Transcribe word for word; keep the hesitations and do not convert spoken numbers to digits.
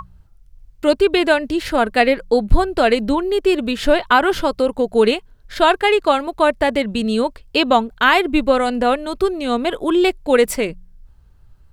প্রতিবেদনটি সরকারের অভ্যন্তরে দুর্নীতির বিষয়ে আরও সতর্ক করে সরকারি কর্মকর্তাদের বিনিয়োগ এবং আয়ের বিবরণ দেওয়ার নতুন নিয়মের উল্লেখ করেছে।